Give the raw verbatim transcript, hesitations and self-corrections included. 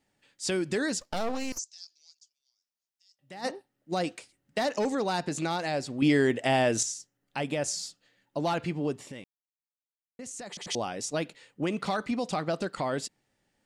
So there is always that one-to-one. That, like, that overlap is not as weird as, I guess, a lot of people would think. This sexualized. Like, when car people talk about their cars,